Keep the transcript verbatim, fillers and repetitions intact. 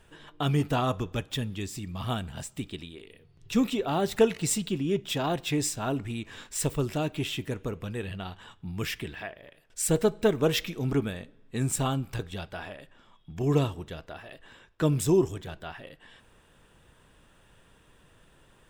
امیتابھ بچن جیسی مہان ہستی کے لیے، کیونکہ آج کل کسی کے لیے چار چھ سال بھی سفلتا کے شکر پر بنے رہنا مشکل ہے۔ ستتر ورش کی عمر میں انسان تھک جاتا ہے، بوڑھا ہو جاتا ہے، کمزور ہو جاتا ہے۔